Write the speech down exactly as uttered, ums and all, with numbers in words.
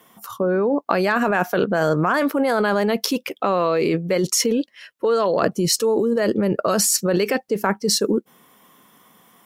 prøve, og jeg har i hvert fald været meget imponeret, når jeg har været inde og kigge og øh, valgt til, både over de store udvalg, men også hvor lækkert det faktisk så ud.